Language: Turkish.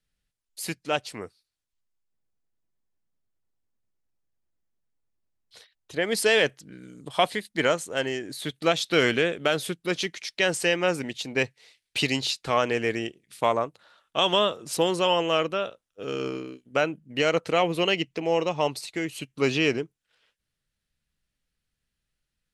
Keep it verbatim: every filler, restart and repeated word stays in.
Sütlaç mı? Tiramisu evet, hafif biraz, hani sütlaç da öyle. Ben sütlaçı küçükken sevmezdim, içinde pirinç taneleri falan. Ama son zamanlarda e, ben bir ara Trabzon'a gittim, orada Hamsiköy sütlacı yedim.